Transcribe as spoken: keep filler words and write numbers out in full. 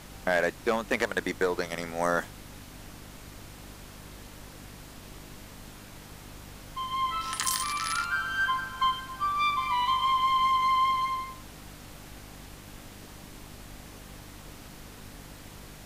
Alright, I don't think I'm going to be building anymore.